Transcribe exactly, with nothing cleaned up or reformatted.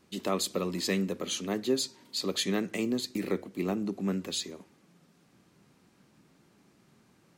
digitals per al disseny de personatges, seleccionant eines i recopilant documentació.